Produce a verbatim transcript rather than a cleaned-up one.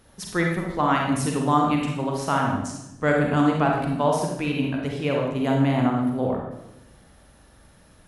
spring from flying ensued a long interval of silence, broken only by the convulsive beating of the heel of the young man on the floor.